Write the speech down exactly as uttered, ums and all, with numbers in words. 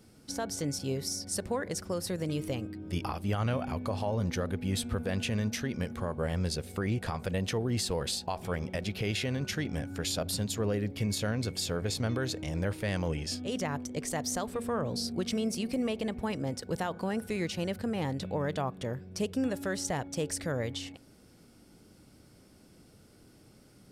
Substance use, support is closer than you think. The Aviano Alcohol and Drug Abuse Prevention and Treatment Program is a free, confidential resource offering education and treatment for substance-related concerns of service members and their families. A D A P T accepts self-referrals, which means you can make an appointment without going through your chain of command or a doctor. Taking the first step takes courage.